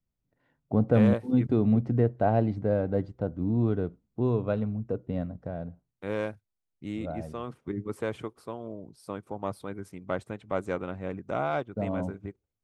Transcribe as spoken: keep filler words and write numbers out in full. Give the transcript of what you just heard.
Conta É, e, muito, muito detalhes da, da ditadura. Pô, vale muito a pena, cara. é, e, e, Vale. são, e você achou que são, são informações assim bastante baseadas na realidade, ou tem mais a Então, ver?